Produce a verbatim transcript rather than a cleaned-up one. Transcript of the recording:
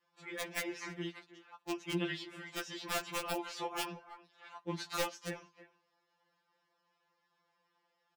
Wie ein Geist liegt, und innerlich fühlt er sich manchmal auch so an, und trotzdem